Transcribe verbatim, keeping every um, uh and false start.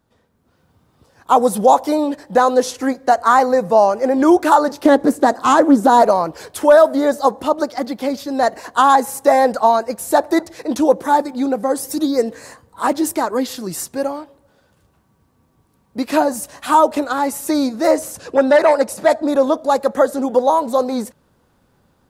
I was walking down the street that I live on, in a new college campus that I reside on, twelve years of public education that I stand on, accepted into a private university, and I just got racially spit on. Because how can I see this when they don't expect me to look like a person who belongs on these